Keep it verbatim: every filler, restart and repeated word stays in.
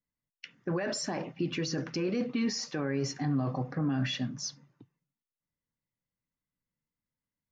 The website features updated news stories and local promotions.